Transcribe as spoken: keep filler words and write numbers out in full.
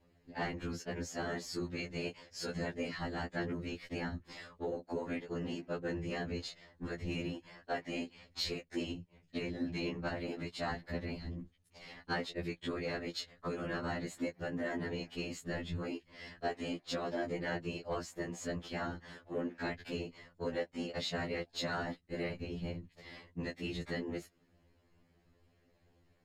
Andrews अनुसार सूबे दे सुधर दे हालातां नूं वेखदिआं ਉਹ कोविड उन्नीस ਪਾਬੰਦੀਆਂ ਵਿੱਚ ਵਧੇਰੀ ਅਤੇ ਛੇਤੀ ਢਿੱਲ ਦੇਣ ਬਾਰੇ ਵਿਚਾਰ ਕਰ ਰਹੇ ਹਨ। ਅੱਜ ਵਿਕਟੋਰੀਆ ਵਿੱਚ ਕੋਰੋਨਾ ਵਾਇਰਸ ਦੇ ਪੰਦਰਾਂ ਨਵੇਂ ਕੇਸ ਦਰਜ ਹੋਏ ਅਤੇ ਚੌਦਾਂ ਦਿਨਾਂ ਦੀ ਔਸਤਨ ਸੰਖਿਆ ਹੁਣ ਘਟ ਕੇ ਉਨੱਤੀ ਇਸ਼ਾਰੀਆ ਚਾਰ ਰਹਿ ਗਈ ਹੈ। ਨਤੀਜਤਨ